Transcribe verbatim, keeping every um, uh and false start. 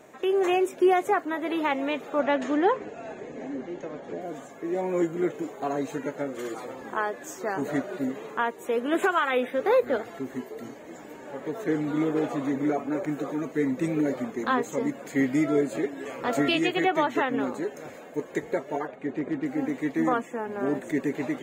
Starting range কি আছে আপনাদের এই হ্যান্ডমেড প্রোডাক্ট গুলো? যেমন ওইগুলো আড়াইশো টাকা রয়েছে। আচ্ছা আচ্ছা, এগুলো সব আড়াইশো তাই তো? Two fifty. ফটো ফ্রেম গুলো রয়েছে যেগুলো আপনার কিন্তু কোনো পেন্টিং নয়, কিন্তু সবই থ্রি ডি রয়েছে। কেটে কেটে বসানো আছে, প্রত্যেকটা পার্ট কেটে কেটে কেটে কেটে বোর্ড কেটে কেটে